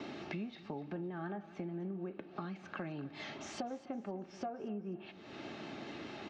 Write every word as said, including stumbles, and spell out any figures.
beautiful banana cinnamon whip ice cream. So simple, so easy.